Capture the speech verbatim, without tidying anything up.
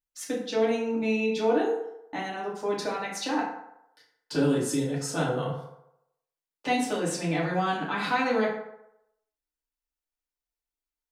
Thanks for joining me, Jordan, and I look forward to our next chat. Totally. See you next time. Thanks for listening, everyone. I highly recommend